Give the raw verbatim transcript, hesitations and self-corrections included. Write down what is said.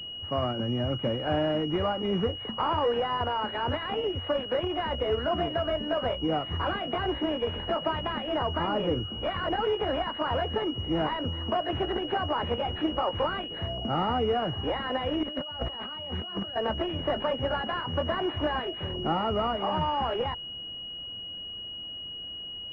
Alright then, yeah, okay. Uh, do you like music? Oh, yeah, Mark. I mean, I eat sweet beans, I do. Love it, love it, love it. Yeah. I like dance music and stuff like that, you know, banging. I do. Yeah, I know you do, yeah, that's why I listen. Yeah. Um, but because of my job, like, I get cheapo flights. Ah, yes. Yeah, and I usually go out to Higher Flapper and a pizza, places like that, for dance nights. Ah, right, yeah. Oh, yeah.